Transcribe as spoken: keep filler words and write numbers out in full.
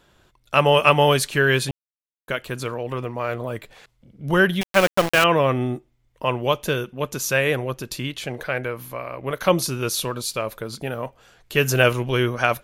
I'm I'm always curious, and you've got kids that are older than mine, like, where do you kind of come down on on what to what to say and what to teach, and kind of uh, when it comes to this sort of stuff, because, you know, kids inevitably have